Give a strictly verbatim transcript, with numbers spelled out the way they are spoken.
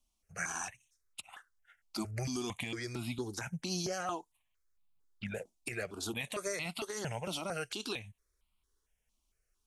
Marica, todo el mundo nos quedó viendo así como, ¿están pillados? Y la, y la persona, ¿esto qué es? ¿Esto qué es? No, profesora, eso es chicle.